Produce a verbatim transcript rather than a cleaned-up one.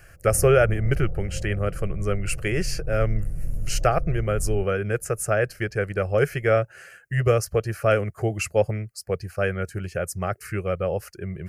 Das soll dann im Mittelpunkt stehen heute von unserem Gespräch. Ähm, starten wir mal so, weil in letzter Zeit wird ja wieder häufiger über Spotify und Co. gesprochen. Spotify natürlich als Marktführer da oft im, im